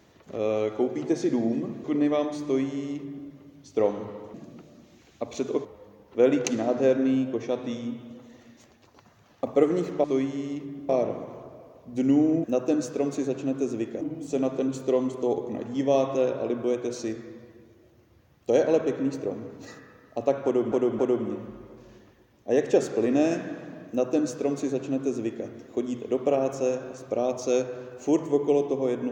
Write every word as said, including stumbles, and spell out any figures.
Koupíte si dům, kudny vám stojí strom. A před ok veliký, nádherný, košatý. A prvních pár stojí pár dnů, na ten strom si začnete zvykat. Se na ten strom z toho okna díváte a libujete si. To je ale pěkný strom. A tak podobně. podobně. A jak čas plyne, na ten strom si začnete zvykat. Chodíte do práce a z práce, furt okolo toho jedno